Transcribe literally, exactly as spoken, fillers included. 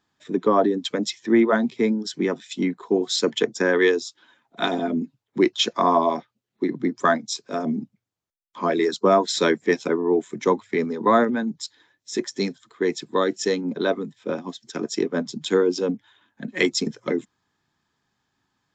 for the Guardian twenty-three rankings, we have a few core subject areas um, which are we, we've ranked um, highly as well. So fifth overall for geography and the environment, sixteenth for creative writing, eleventh for hospitality, event and tourism, and eighteenth overall